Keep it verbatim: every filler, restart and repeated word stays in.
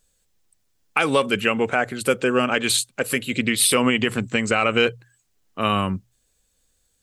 I love the jumbo package that they run. I just I think you could do so many different things out of it. Um,